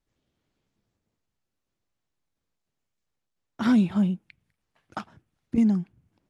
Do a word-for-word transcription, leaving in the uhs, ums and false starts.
はいはい。あ、ベナン。